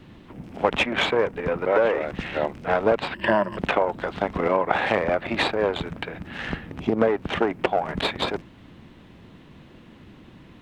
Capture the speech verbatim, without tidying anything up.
what you said the other that's day. Right. Yeah. Now, that's the kind of a talk I think we ought to have. He says that uh, he made three points. He said,